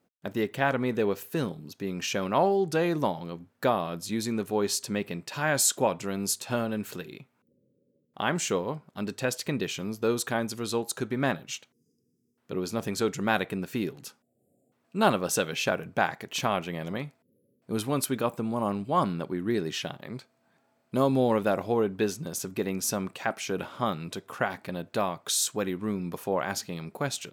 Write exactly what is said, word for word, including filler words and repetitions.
At the academy there were films being shown all day long of guards using the voice to make entire squadrons turn and flee. I'm sure, under test conditions, those kinds of results could be managed. But it was nothing so dramatic in the field. None of us ever shouted back at charging enemy. It was once we got them one-on-one that we really shined. No more of that horrid business of getting some captured Hun to crack in a dark, sweaty room before asking him questions.